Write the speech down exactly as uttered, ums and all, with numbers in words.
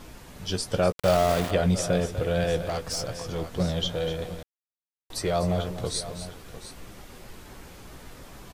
že strata Giannisa je pre Bucks akože úplne, že cieľna, že proste